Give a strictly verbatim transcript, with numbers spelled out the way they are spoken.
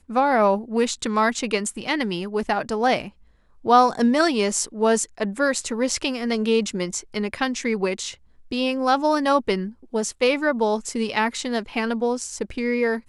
Varro wished to march against the enemy without delay, while Emilius was adverse to risking an engagement in a country which, being level and open, was favorable to the action of Hannibal's superior